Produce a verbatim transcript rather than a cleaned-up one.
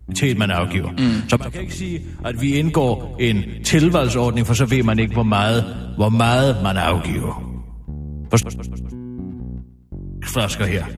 man afgiver. Mm. Så man kan ikke sige, at vi indgår en tilvalgsordning, for så ved man ikke, hvor meget, hvor meget man afgiver. Flasker her.